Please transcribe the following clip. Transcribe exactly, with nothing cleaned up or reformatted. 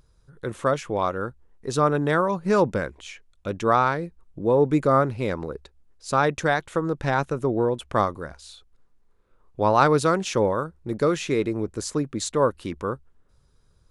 and fresh water, is on a narrow hill bench, a dry, woe-begone hamlet, sidetracked from the path of the world's progress. While I was on shore, negotiating with the sleepy storekeeper,